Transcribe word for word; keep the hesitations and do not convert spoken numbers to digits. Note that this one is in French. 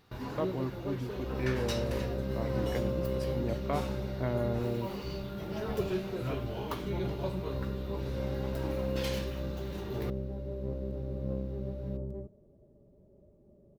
Pas pour le coup du côté euh, bah, du cannabis, parce qu'il n'y a pas euh,